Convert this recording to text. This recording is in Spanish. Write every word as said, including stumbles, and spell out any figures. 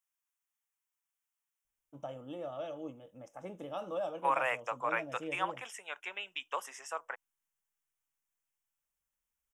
Hay un lío, a ver, uy, me, me estás intrigando, ¿eh? A ver qué Correcto, pasó. correcto. Sigue, Digamos sigue. que el señor que me invitó sí se sorprendió.